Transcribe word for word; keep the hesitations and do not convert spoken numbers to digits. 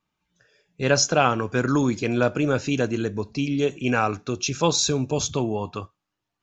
Era strano per lui che nella prima fila delle bottiglie, in alto, ci fosse un posto vuoto.